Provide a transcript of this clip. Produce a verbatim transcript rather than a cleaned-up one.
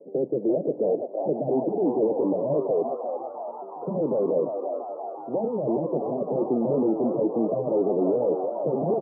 Source of the episode said that he didn't do it in the household. Crybaby. Very unlucky cat taking moments and taking battles of the year.